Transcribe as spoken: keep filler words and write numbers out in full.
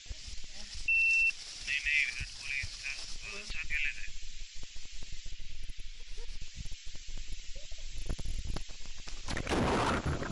नहीं नहीं विराट कोहली अच्छा खेले थे।